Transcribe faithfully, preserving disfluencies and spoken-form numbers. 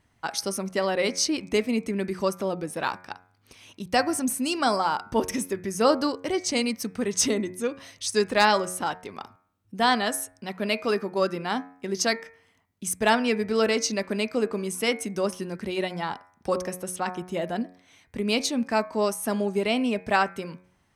A što sam htjela reći, definitivno bih ostala bez raka. I tako sam snimala podcast epizodu rečenicu po rečenicu, što je trajalo satima. Danas, nakon nekoliko godina, ili čak ispravnije bi bilo reći nakon nekoliko mjeseci dosljednog kreiranja podcasta svaki tjedan, primjećujem kako samouvjerenije pratim